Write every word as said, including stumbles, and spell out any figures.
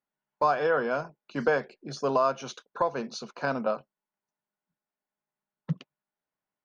By area, Quebec is the largest province of Canada.